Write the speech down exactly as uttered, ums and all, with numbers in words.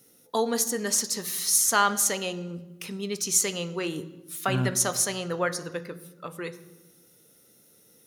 almost in this sort of psalm singing, community singing way, find mm. themselves singing the words of the Book of, of Ruth.